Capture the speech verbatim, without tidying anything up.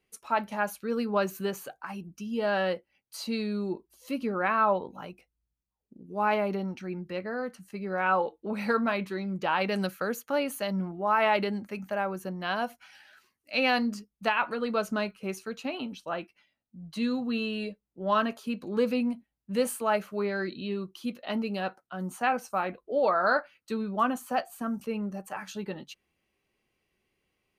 podcast really was this idea to figure out like why I didn't dream bigger, to figure out where my dream died in the first place and why I didn't think that I was enough. And that really was my case for change. Like, do we want to keep living this life where you keep ending up unsatisfied, or do we want to set something that's actually going to change?